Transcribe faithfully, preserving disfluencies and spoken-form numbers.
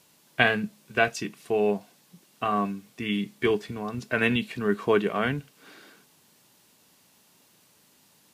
and that's it for um, the built-in ones, and then you can record your own.